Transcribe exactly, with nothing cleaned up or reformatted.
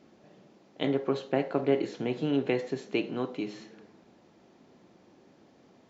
and the prospect of that is making investors take notice